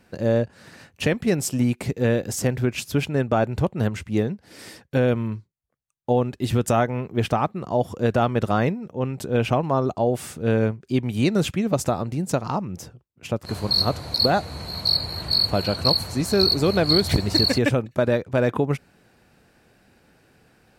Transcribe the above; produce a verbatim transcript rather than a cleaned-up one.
äh, Champions League äh, Sandwich zwischen den beiden Tottenham-Spielen. Ähm, und ich würde sagen, wir starten auch äh, damit rein und äh, schauen mal auf äh, eben jenes Spiel, was da am Dienstagabend stattgefunden hat. Bäh. Falscher Knopf. Siehst du, so nervös bin ich jetzt hier schon bei der, bei der komischen